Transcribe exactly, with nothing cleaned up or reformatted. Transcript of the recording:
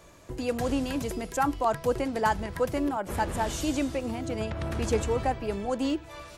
PM Modi ने, जिसमें Trump और पुतिन, व्लादिमीर पुतिन और साथ ही साथ शी जिनपिंग हैं, जिन्हें पीछे छोड़कर पीएम मोदी